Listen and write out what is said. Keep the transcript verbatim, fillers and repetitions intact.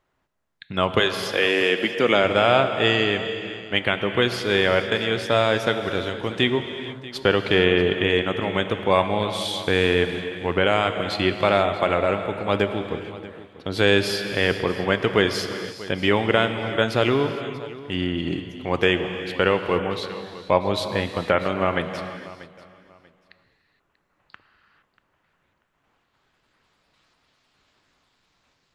No, pues, eh, Víctor, la verdad, eh, me encantó pues eh, haber tenido esta, esta conversación contigo. Espero que eh, en otro momento podamos eh, volver a coincidir para, para hablar un poco más de fútbol. Entonces, eh, por el momento, pues, te envío un gran, un gran saludo y, como te digo, espero podemos, podamos encontrarnos nuevamente.